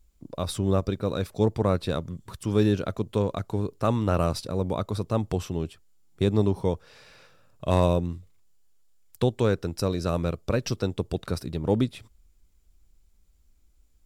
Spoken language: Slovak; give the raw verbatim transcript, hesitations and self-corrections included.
a sú napríklad aj v korporáte a chcú vedieť, ako, to, ako tam narásť alebo ako sa tam posunúť. Jednoducho, um, toto je ten celý zámer, prečo tento podcast idem robiť.